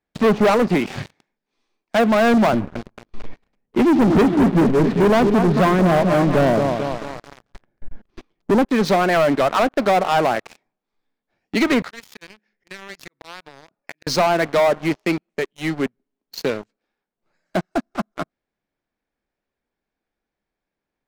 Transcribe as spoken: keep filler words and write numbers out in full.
Spirituality. I have my own one. Even from business, we like to design our own God. We like to design our own God. I like the God I like. You can be a Christian who never reads your Bible and design a God you think that you would serve.